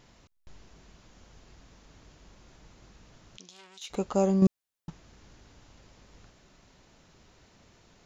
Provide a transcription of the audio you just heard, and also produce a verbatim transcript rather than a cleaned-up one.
девочка карнина